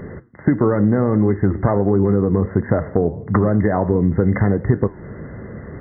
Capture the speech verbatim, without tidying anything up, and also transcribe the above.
Super Unknown, which is probably one of the most successful grunge albums and kind of typical